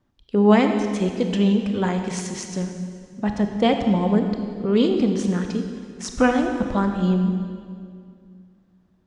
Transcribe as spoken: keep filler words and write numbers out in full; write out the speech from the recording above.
He went to take a drink like his sister, but at that moment Ring and Snotty sprang upon him.